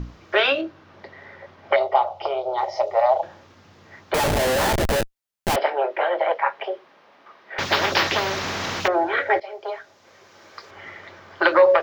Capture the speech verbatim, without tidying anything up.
yang kakinya segar, yang benar wajah minggal dari kaki, karena kaki punya aja dia. Legok